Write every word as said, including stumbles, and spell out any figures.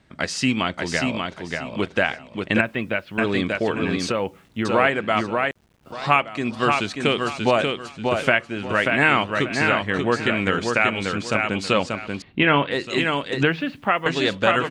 I see Michael I Gallup, see Michael Gallup with that, with and that. I think that's really think important. That's really, so you're so right about you're right. Hopkins versus Hopkins Cooks, versus but, Cooks, but the fact is, right now, right Cooks now, is out here Cooks working. They're establishing something. So, you know, it, you know, it, there's just probably there's just a better.